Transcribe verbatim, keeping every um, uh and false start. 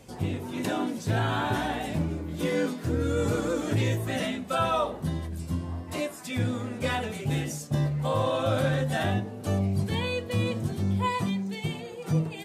If you don't time, you could. If it ain't fall, it's June. Gotta be this or that.